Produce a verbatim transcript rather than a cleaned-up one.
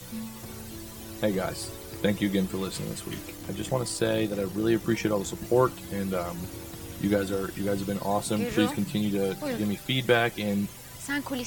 Hey guys, thank you again for listening this week. I just want to say that I really appreciate all the support, and um, you guys are you guys have been awesome. Please continue to give me feedback, and